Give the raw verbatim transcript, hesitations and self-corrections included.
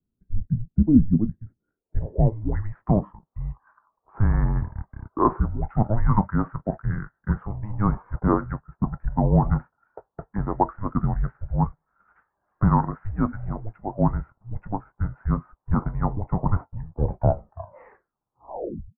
El tema de Giovanni es un juego muy vistoso y se hace mucho ruido lo que hace porque es un niño de siete años que está metiendo goles en la máxima categoría de fútbol, pero Rafinha ha tenido muchos más goles, muchas más asistencias y ha tenido muchos goles importantes.